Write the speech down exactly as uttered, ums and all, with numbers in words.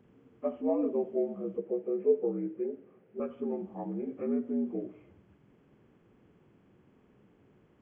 As long as the home has the potential for reaping maximum harmony, anything goes.